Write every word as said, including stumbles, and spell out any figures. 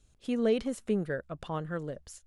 He laid his finger upon her lips.